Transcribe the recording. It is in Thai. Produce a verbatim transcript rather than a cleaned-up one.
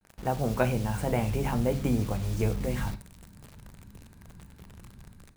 แล้วผมก็เห็นนักแสดงที่ทำได้ดีกว่านี้เยอะด้วยครับ